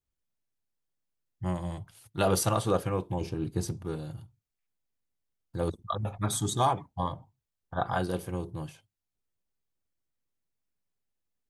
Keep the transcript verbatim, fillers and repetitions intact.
اه اه. لا بس انا اقصد ألفين واتناشر اللي كسب آه، لو السؤال نفسه صعب اه. لا عايز ألفين واتناشر.